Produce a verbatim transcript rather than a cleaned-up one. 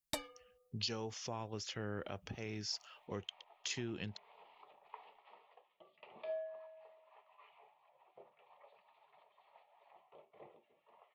Joe follows her a pace or two in